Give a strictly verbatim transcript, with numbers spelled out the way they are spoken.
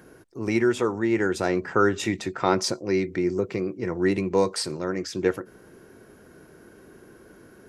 leaders or readers, I encourage you to constantly be looking, you know, reading books and learning some different